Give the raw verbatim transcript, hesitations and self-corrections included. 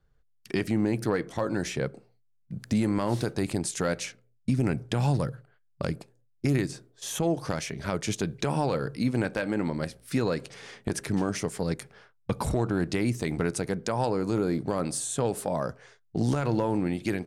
if you make the right partnership, the amount that they can stretch, even a dollar, like it is soul crushing how just a dollar, even at that minimum, I feel like it's commercial for like a quarter a day thing, but it's like a dollar literally runs so far, let alone when you get into